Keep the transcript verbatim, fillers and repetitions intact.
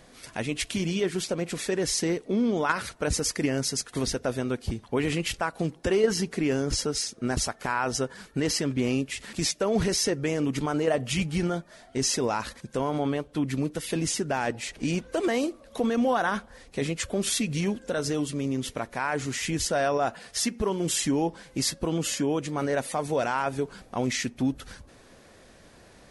A gente queria justamente oferecer um lar para essas crianças que você está vendo aqui. Hoje a gente está com treze crianças nessa casa, nesse ambiente, que estão recebendo de maneira digna esse lar. Então é um momento de muita felicidade. E também comemorar que a gente conseguiu trazer os meninos para cá. A Justiça, ela se pronunciou e se pronunciou de maneira favorável ao Instituto.